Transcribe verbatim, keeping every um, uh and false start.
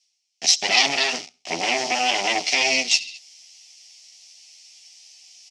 a speedometer, a roll bar, a roll cage.